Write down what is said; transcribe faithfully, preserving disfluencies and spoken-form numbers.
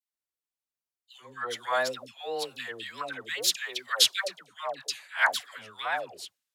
Uber advised the Poles and debuting their main stage are expected to prompt attacks from his rivals.